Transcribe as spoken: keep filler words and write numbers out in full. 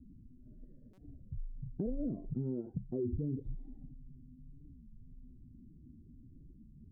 I don't know. Uh, I think